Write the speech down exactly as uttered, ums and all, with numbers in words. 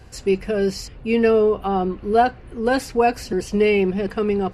Because, you know, um, Le- Les Wexner's name had coming up